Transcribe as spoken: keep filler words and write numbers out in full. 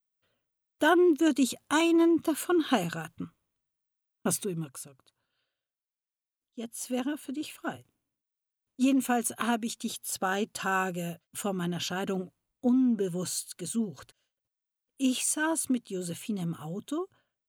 Dann würde ich einen davon heiraten, hast du immer gesagt. Jetzt wäre er für dich frei. Jedenfalls habe ich dich zwei Tage vor meiner Scheidung unbewusst gesucht. Ich saß mit Josephine im Auto,